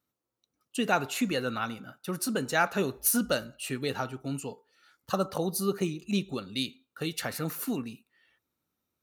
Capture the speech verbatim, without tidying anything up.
最大的区别在哪里呢？就是资本家他有资本去为他去工作，他的投资可以利滚利，可以产生复利，